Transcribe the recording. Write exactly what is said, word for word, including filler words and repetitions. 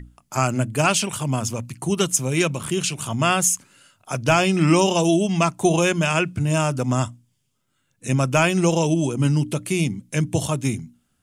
ההנהגה של חמאס והפיקוד הצבאי הבכיר של חמאס עדיין לא ראו מה קורה מעל פני האדמה. הם עדיין לא ראו, הם מנותקים, הם פוחדים.